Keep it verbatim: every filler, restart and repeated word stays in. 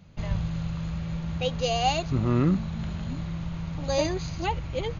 No. They did? Mm-hmm. Loose? What is